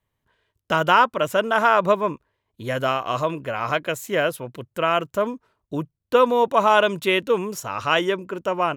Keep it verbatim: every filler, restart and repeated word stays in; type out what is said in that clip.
तदा प्रसन्नः अभवं यदा अहं ग्राहकस्य स्वपुत्रार्थम् उत्तमोपहारं चेतुं साहाय्यं कृतवान्।